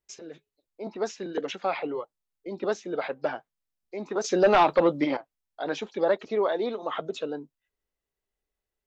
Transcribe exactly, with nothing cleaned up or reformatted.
بس اللي انت بس اللي بشوفها حلوه، انت بس اللي بحبها، انت بس اللي انا هرتبط بيها. انا شفت بنات كتير وقليل وما حبيتش الا انت.